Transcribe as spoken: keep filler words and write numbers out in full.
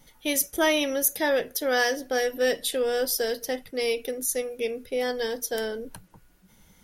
His playing was characterized by virtuoso technique and singing piano tone.